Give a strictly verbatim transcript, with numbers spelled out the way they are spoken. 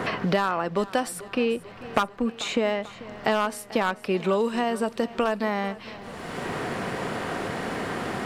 Dále botasky, papuče, elasťáky dlouhé zateplené,